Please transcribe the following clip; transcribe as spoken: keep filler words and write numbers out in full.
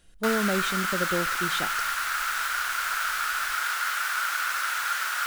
Royal motioned for the door to be shut.